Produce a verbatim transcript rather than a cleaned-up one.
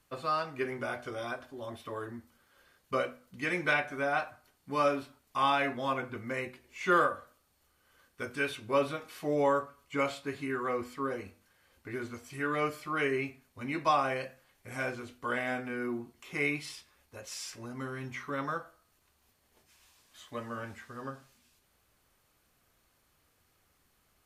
on, getting back to that, long story, but getting back to that was I wanted to make sure that this wasn't for just the Hero three, because the Hero three, when you buy it, it has this brand new case that's slimmer and trimmer, slimmer and trimmer.